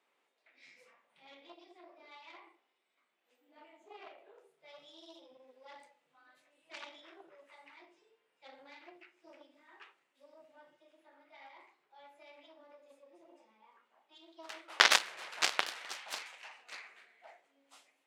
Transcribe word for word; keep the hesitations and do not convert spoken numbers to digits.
Ini sebenarnya ya. Kali buat सही समझ सम्मान सुविधा वो बहुत अच्छे से समझ आया और सर ने बहुत अच्छे से भी समझाया। Thank you.